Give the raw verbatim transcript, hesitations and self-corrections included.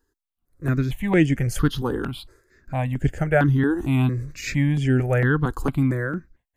Now there's a few ways you can switch layers. Uh, you could come down here and choose your layer by clicking there.